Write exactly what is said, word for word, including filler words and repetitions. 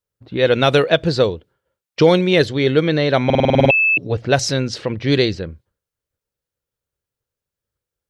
to yet another episode. Join me as we illuminate a with lessons from Judaism.